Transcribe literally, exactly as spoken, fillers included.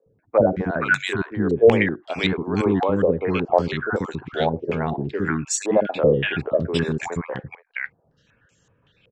But I mean, uh, to, to your point, I mean, it really was like it was hard for customers to walk around the city. You know, to come to an appointment.